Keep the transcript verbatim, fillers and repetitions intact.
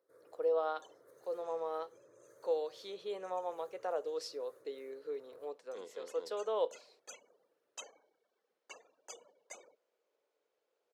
これはこのままこう冷え冷えのまま負けたらどうしようっていう風に思ってたんですよ。うんうんうん、そうちょうど